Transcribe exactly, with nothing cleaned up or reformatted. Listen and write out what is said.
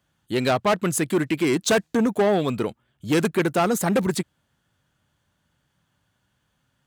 எங்க அபார்ட்மெண்ட் செக்யூரிட்டிக்கு சட்டுன்னு கோவம் வந்துரும், எதுக்கெடுத்தாலும் சண்டை பிடிச்சு